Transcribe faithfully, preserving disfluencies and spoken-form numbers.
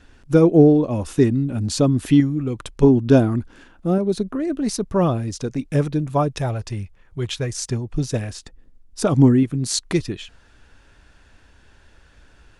Though all are thin and some few looked pulled down, I was agreeably surprised at the evident vitality which they still possessed. Some were even skittish.